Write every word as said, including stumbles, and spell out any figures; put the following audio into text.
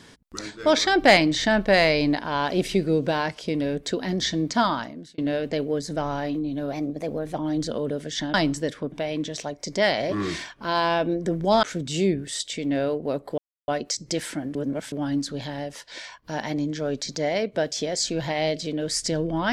Well, Champagne, Champagne, uh, if you go back, you know, to ancient times, you know, there was vine, you know, and there were vines all over Champagne that were Champagne just like today. Mm. Um, the wine produced, you know, were quite quite different with the wines we have uh, and enjoy today. But yes, you had, you know, still wine.